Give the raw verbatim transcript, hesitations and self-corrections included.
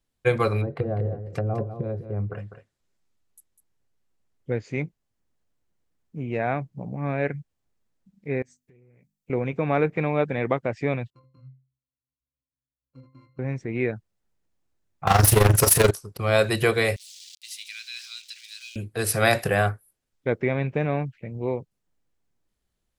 Lo importante es que haya, estén las opciones siempre. Pues sí, y ya, vamos a ver. Este, lo único malo es que no voy a tener vacaciones, pues enseguida. Ah, cierto, cierto. Tú me habías dicho que ni siquiera te dejaban terminar el, el semestre, ¿ah? Prácticamente no, tengo,